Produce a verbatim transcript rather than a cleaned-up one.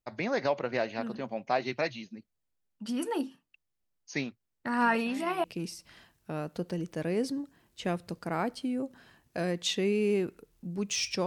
Tá bem legal pra viajar, que eu Hum. tenho vontade de ir pra Disney. Disney? Sim. Aí já é. Якийсь е, тоталітаризм чи автократію, е, чи будь-що